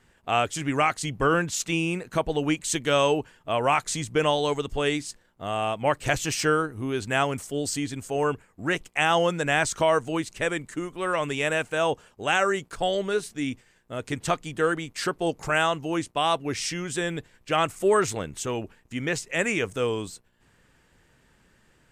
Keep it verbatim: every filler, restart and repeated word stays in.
uh, excuse me, Roxy Bernstein a couple of weeks ago. Uh, Roxy's been all over the place. Uh, Mark Hessischer, who is now in full season form. Rick Allen, the NASCAR voice. Kevin Kugler on the N F L. Larry Collmus, the uh, Kentucky Derby Triple Crown voice. Bob Wischusen, John Forsland. So if you missed any of those